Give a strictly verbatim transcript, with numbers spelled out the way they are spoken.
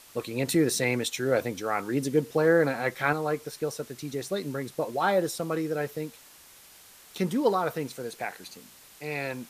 looking into. The same is true. I think Jarran Reed's a good player, and I, I kind of like the skill set that T J Slaton brings, but Wyatt is somebody that I think can do a lot of things for this Packers team. And